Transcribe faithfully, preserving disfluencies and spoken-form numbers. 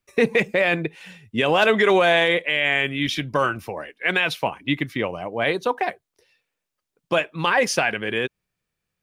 and you let them get away and you should burn for it. And that's fine. You can feel that way. It's okay. But my side of it is,